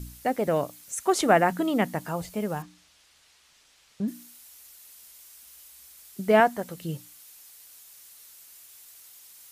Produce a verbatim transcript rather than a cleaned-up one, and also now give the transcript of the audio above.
だけど、少しは楽になった顔してるわ。ん？出会ったとき、